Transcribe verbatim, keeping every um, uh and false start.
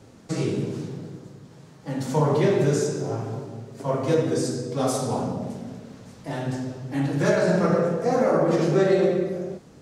And forget this, uh, forget this plus one. And, and there is an error which is very